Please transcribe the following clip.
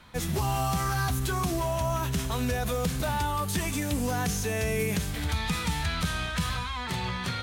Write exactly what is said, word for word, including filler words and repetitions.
It's war after war, I'll never bow to you, I say.